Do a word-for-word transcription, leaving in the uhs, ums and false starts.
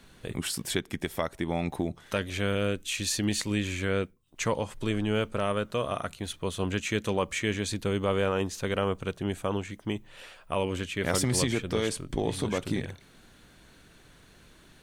Hej. Už sú všetky tie fakty vonku. Takže či si myslíš, že čo ovplyvňuje práve to a akým spôsobom? Že či je to lepšie, že si to vybavia na Instagrame pred tými fanúšikmi, alebo že či je ja fakt lepšie? Ja si myslím, že to je spôsob, aký...